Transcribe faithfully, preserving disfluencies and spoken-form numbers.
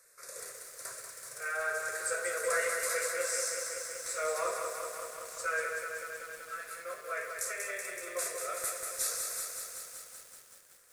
because I've been away for Christmas so long, so I cannot wait any longer.